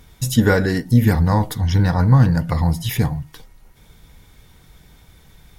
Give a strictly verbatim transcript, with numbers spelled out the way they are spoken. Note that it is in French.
Estivale et hivernante ont généralement une apparence différente.